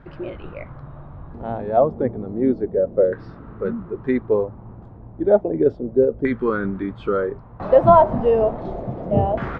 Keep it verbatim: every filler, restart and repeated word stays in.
the community here. Uh, yeah, I was thinking the music at first, but the people, you definitely get some good people in Detroit. There's a lot to do, yeah.